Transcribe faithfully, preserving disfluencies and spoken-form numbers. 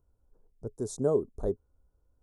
But this note piped